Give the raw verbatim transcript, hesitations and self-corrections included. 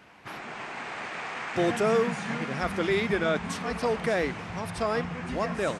Bordeaux going to have the lead in a tight old game. Half-time, one nil.